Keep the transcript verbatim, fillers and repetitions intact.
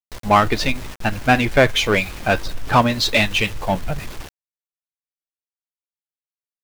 Marketing and Manufacturing at Cummins Engine Company.